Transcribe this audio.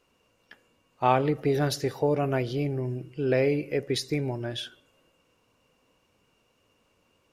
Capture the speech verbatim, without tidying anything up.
Άλλοι πήγαν στη χώρα να γίνουν, λέει, επιστήμονες